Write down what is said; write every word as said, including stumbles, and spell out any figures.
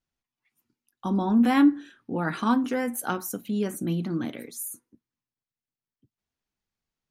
Among them were hundreds of Sophia's maiden letters.